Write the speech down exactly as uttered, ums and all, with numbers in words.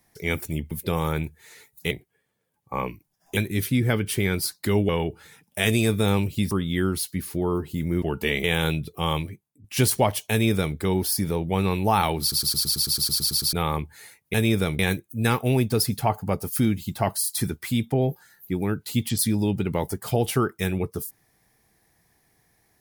Anthony moved on. And, um, and if you have a chance, go go any of them. He's for years before he moved ordained. And um, just watch any of them. Go see the one on Laos. Um, any of them. And not only does he talk about the food, he talks to the people. He learn, teaches you a little bit about the culture and what the